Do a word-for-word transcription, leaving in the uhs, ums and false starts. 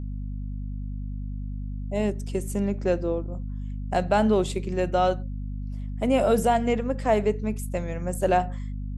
Evet, kesinlikle doğru. Yani ben de o şekilde daha hani özenlerimi kaybetmek istemiyorum. Mesela